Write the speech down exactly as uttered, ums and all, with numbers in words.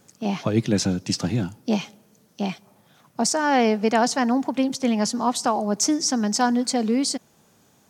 Ja. Og ikke lade sig distrahere. Ja, ja. Og så øh, vil der også være nogle problemstillinger, som opstår over tid, som man så er nødt til at løse.